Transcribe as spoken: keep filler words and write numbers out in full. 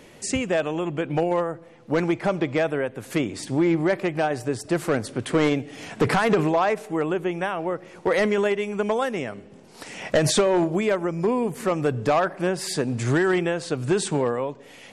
See that a little bit more when we come together at the feast. We recognize this difference between the kind of life we're living now. We're, we're emulating the millennium. And so we are removed from the darkness and dreariness of this world